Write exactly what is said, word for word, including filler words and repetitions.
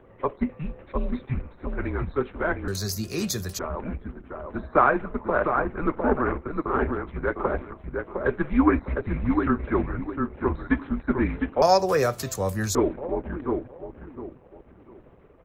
Up to each of the students, depending on such factors as the age of the child, the size of the class, and the program and the program to that class. At the U A C, at the U A C, serve children from six weeks of age all the way up to twelve years old.